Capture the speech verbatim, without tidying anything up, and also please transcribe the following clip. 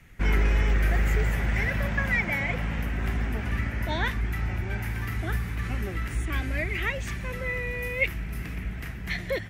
Ano pong pangalan? Pa? Pa? Summer. Hi, Summer!